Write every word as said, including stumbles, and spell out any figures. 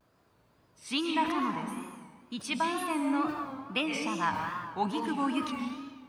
新中野です。いちばん線の電車は荻窪行き。